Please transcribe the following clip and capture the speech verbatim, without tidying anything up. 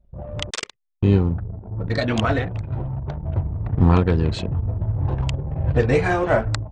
Tío, Te cayó mal, ¿eh? mal cayó, sí. ¿Te dejas ahora?